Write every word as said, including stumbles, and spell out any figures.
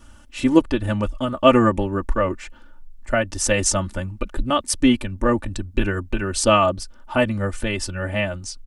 She looked at him with unutterable reproach, tried to say something, but could not speak and broke into bitter, bitter sobs, hiding her face in her hands.